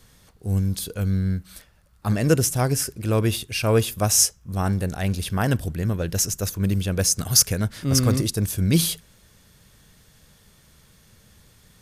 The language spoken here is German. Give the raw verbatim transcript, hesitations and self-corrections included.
Und ähm, am Ende des Tages, glaube ich, schaue ich, was waren denn eigentlich meine Probleme, weil das ist das, womit ich mich am besten auskenne. Was mhm. konnte ich denn für mich